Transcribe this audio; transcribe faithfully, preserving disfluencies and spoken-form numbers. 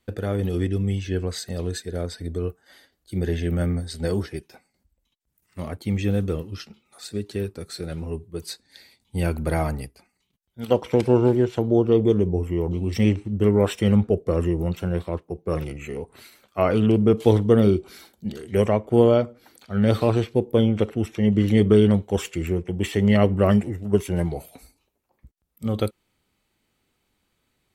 právě neuvědomí, že vlastně Alois Jirásek byl tím režimem zneužit. No a tím, že nebyl už na světě, tak se nemohl vůbec nějak bránit. No tak v této řadě samozřejmě nebo, že jo, už byl vlastně jenom popel, že on se nechal popelnit, že jo. A i kdyby byl pohřbený do rakve a nechal se popelnit, tak to stejně by z něj byly jenom kosti, že jo, to by se nějak bránit už vůbec nemohl. No tak